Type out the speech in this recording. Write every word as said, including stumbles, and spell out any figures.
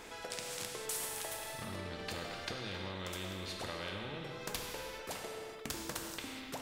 Máme takto, nemáme líniu spravenú.